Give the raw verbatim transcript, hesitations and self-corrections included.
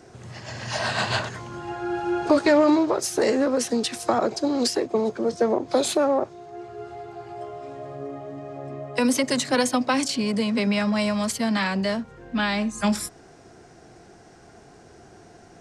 Porque eu amo vocês, eu vou sentir falta, eu não sei como que vocês vão passar lá. Eu me sinto de coração partido em ver minha mãe emocionada, mas não